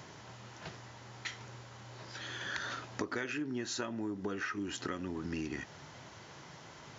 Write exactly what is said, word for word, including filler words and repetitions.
Покажи мне самую большую страну в мире.